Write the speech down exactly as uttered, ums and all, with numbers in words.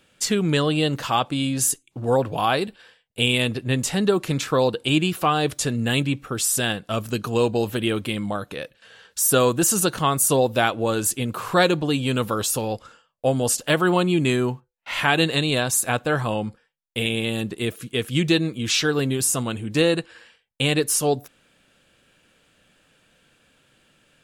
two million copies worldwide, and Nintendo controlled eighty-five to ninety percent of the global video game market. So this is a console that was incredibly universal. Almost everyone you knew had an N E S at their home, and if if you didn't, you surely knew someone who did, and it sold